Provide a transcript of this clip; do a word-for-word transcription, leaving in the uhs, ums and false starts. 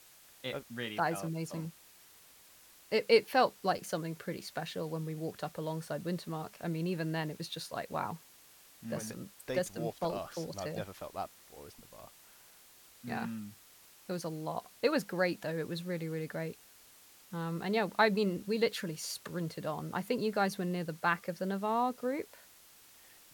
It Uh, really that is powerful. amazing. It it felt like something pretty special when we walked up alongside Wintermark. I mean, even then, it was just like, "Wow, there's Mm. When some they there's some dwarfed bulk us, force and I've here." never felt that before as Navarre. Yeah, Mm. it was a lot. It was great though. It was really, really great. Um, and yeah, I mean, we literally sprinted on. I think you guys were near the back of the Navarre group.